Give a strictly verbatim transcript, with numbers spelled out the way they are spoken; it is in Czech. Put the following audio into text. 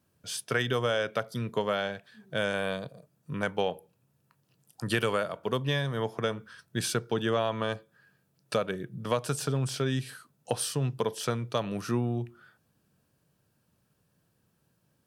strejdové, tatínkové eh, nebo dědové a podobně. Mimochodem, když se podíváme tady, dvacet sedm celá osm procenta mužů